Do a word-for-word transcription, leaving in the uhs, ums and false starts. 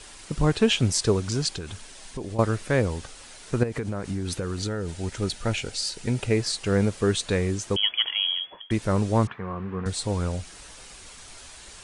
The partition still existed, but water failed, for they could not use their reserve, which was precious, in case during the first days the be found wanting on lunar soil.